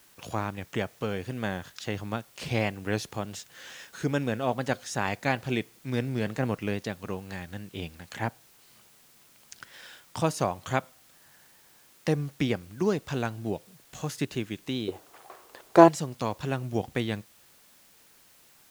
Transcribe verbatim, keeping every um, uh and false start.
ความเนี่ยเปรียบเปรยขึ้นมาใช้คำว่า can response คือมันเหมือนออกมาจากสายการผลิตเหมือนเหมือนกันหมดเลยจากโรงงานนั่นเองนะครับข้อสองครับเต็มเปี่ยมด้วยพลังบวก positivity การส่งต่อพลังบวกไปยัง